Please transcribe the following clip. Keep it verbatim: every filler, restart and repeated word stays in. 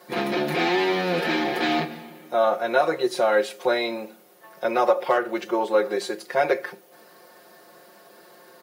Uh, another guitar is playing another part which goes like this. It's kind of